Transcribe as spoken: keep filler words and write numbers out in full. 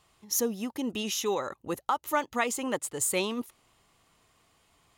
So you can be sure with upfront pricing that's the same